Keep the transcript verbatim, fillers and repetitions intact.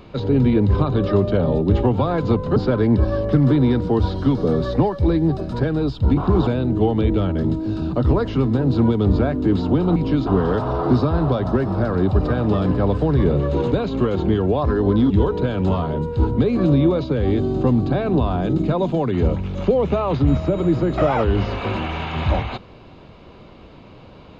West Indian Cottage Hotel, which provides a per setting convenient for scuba, snorkeling, tennis, beach cruise, and gourmet dining. A collection of men's and women's active swim and beaches wear designed by Greg Parry for Tan Line, California. Best dressed near water when you your Tan Line. Made in the U S A from Tan Line, California. four thousand seventy-six dollars.